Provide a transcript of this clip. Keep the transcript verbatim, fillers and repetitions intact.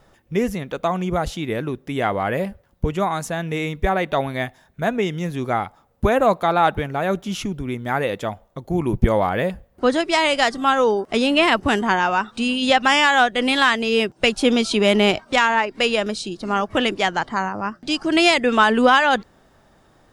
နေ့စဉ်တစ်သောင်းနီးပါးရှိတယ်လို့သိရပါတယ်ဗိုလ်ချုပ်အောင်ဆန်းနေအိမ်ပြလိုက်တာဝန်ခံမတ်မေမြင့်စုကပွဲတော်ကာလအတွင်းလာရောက်ကြည့်ရှုသူတွေများတဲ့အကြောင်းအခုလိုပြောပါတယ်ဗိုလ်ချုပ်ပြတဲ့ကကျမတို့အရင်ကတည်းကဖွင့်ထားတာပါဒီရက်ပိုင်းကတော့တနင်္လာနေ့ပိတ်ချင်းမရှိဘဲနဲ့ပြလိုက်ပိတ်ရမရှိကျမတို့ဖွင့်လင့်ပြသထားတာပါဒီခုနှစ်ရက်အတွင်းမှာလူကတော့